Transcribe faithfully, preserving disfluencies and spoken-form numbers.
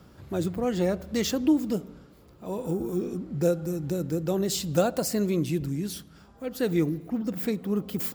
Mas o projeto deixa dúvida. Da, da, da, da honestidade está sendo vendido isso. Olha para você ver, um clube da prefeitura que